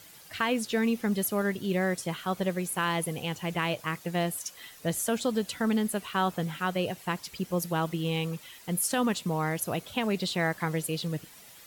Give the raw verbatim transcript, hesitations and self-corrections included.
Kai's journey from disordered eater to health at every size and anti-diet activist, the social determinants of health and how they affect people's well-being, and so much more. So I can't wait to share our conversation with you.